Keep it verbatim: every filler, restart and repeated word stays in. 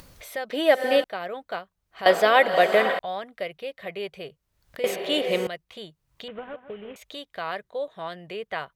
सभी अपने कारों का हज़ार्ड बटन ऑन करके खड़े थे, किसकी हिम्मत थी, कि वह पुलिस की कार को हॉर्न देता।